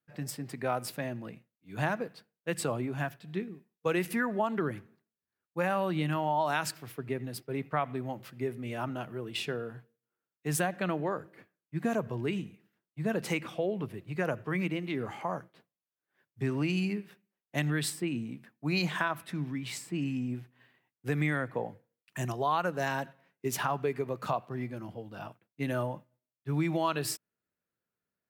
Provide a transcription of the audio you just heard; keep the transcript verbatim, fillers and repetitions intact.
acceptance into God's family, you have it. That's all you have to do. But if you're wondering, well, you know, I'll ask for forgiveness, but he probably won't forgive me. I'm not really sure. Is that going to work? You got to believe. You got to take hold of it. You got to bring it into your heart. Believe and receive. We have to receive the miracle. And a lot of that is how big of a cup are you going to hold out? You know, do we want to